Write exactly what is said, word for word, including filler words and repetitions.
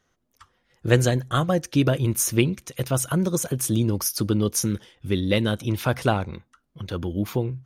Wenn sein Arbeitgeber ihn zwingt, etwas anderes als Linux zu benutzen, will Lennart ihn verklagen. Unter Berufung